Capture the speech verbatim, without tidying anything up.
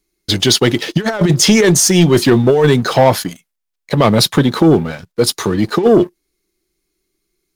You're just waking. You're having T N C with your morning coffee. Come on, that's pretty cool, man. That's pretty cool.